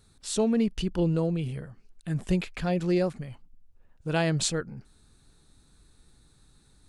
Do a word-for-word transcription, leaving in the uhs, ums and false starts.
So many people know me here and think kindly of me that I am certain